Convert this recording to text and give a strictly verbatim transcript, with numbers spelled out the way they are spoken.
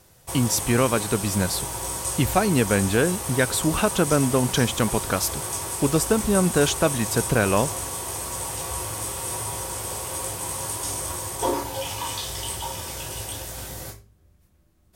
inspirować do biznesu. I fajnie będzie, jak słuchacze będą częścią podcastu. Udostępniam też tablicę Trello,